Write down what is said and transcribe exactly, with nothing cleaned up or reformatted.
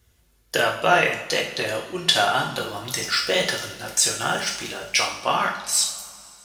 Dabei entdeckte er unter anderem den späteren Nationalspieler John Barnes.